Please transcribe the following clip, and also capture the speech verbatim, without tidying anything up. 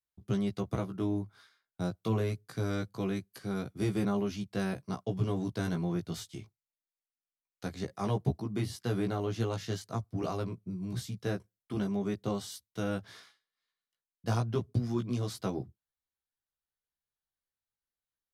plnit opravdu tolik, kolik vy vynaložíte na obnovu té nemovitosti. Takže ano, pokud byste vynaložila šest a půl, ale musíte tu nemovitost dát do původního stavu.